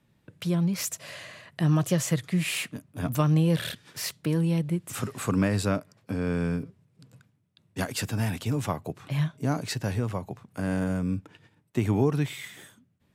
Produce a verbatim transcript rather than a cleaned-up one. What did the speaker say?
pianist. Uh, Matthias Sercus, ja. Wanneer speel jij dit? Voor, voor mij is dat... Uh, ja, ik zet dat eigenlijk heel vaak op. Ja, ja ik zet daar heel vaak op. Uh, tegenwoordig